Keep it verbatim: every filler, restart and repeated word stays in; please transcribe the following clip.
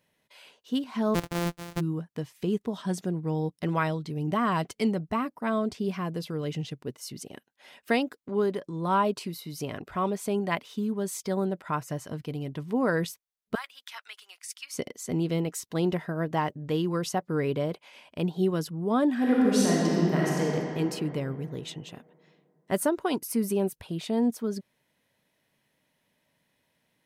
He held the faithful husband role, and while doing that, in the background, he had this relationship with Suzanne. Frank would lie to Suzanne, promising that he was still in the process of getting a divorce, but he kept making excuses and even explained to her that they were separated and he was one hundred percent invested into their relationship. At some point, Suzanne's patience was